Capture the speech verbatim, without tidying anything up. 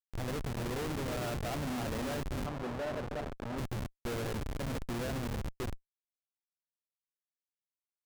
عمليه الهرمون والتعامل مع العلاج الحمد لله ارتحت لمده ثمان ايام